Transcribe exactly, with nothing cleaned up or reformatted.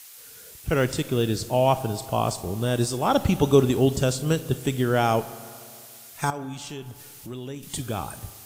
Try to articulate as often as possible, and that is a lot of people go to the Old Testament to figure out how we should relate to God.